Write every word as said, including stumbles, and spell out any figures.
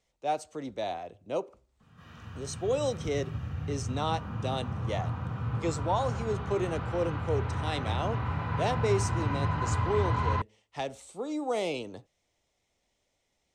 That's pretty bad. Nope. The spoiled kid is not done yet. Because while he was put in a quote-unquote timeout, that basically meant that the spoiled kid had free reign